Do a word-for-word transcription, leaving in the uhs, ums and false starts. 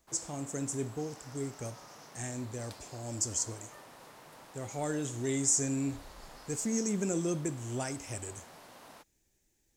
This conference, they both wake up and their palms are sweaty. Their heart is racing. They feel even a little bit lightheaded.